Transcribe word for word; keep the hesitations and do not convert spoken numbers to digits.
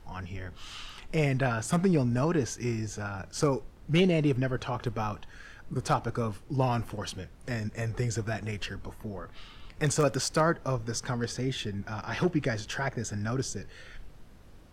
on here. And uh, something you'll notice is, uh, so me and Andy have never talked about the topic of law enforcement and, and things of that nature before. And so at the start of this conversation, uh, I hope you guys track this and notice it.